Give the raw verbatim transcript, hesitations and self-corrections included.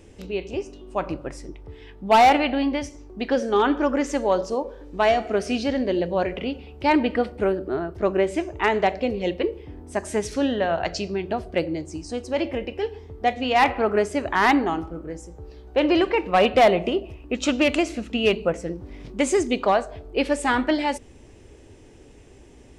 will be at least forty percent. Why are we doing this? Because non-progressive also via procedure in the laboratory can become pro uh, progressive, and that can help in successful uh, achievement of pregnancy. So it's very critical that we add progressive and non-progressive. When we look at vitality, it should be at least fifty-eight percent. This is because if a sample has